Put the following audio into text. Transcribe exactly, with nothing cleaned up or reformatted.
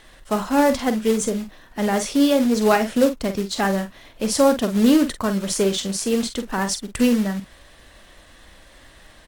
for Herd had risen, and as he and his wife looked at each other, a sort of mute conversation seemed to pass between them.